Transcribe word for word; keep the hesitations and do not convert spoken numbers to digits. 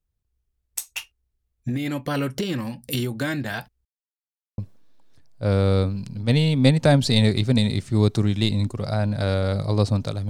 Nino Palutino e Uganda. Uh, many many times in, even in, if you were to relate in Quran, uh, Allah subhanahu wa ta'ala